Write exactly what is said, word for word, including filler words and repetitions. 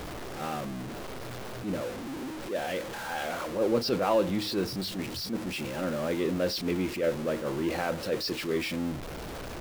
Um, you know, yeah, I, I, what, what's a valid use of this Smith machine? I don't know. I get, unless maybe if you have like a rehab type situation,